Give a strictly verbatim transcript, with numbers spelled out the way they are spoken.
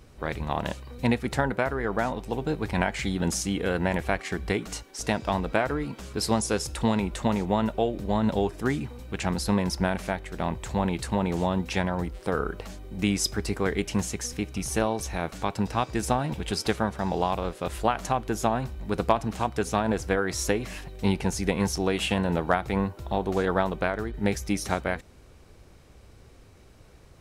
writing on it. And if we turn the battery around a little bit, we can actually even see a manufacturer date stamped on the battery. This one says twenty twenty-one oh one oh three, which I'm assuming is manufactured on twenty twenty-one January third. These particular eighteen six fifty cells have bottom top design, which is different from a lot of a flat top design. With the bottom top design, it's very safe, and you can see the insulation and the wrapping all the way around the battery. It makes these type of